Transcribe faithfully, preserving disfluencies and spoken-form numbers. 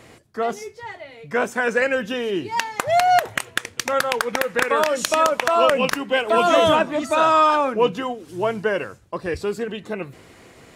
Gus, energetic. Gus has energy. Yes. No, no, we'll do it better. Phone, phone, phone. We'll, we'll do better. Phone. We'll do, phone. We'll do one better. Okay, so it's gonna be kind of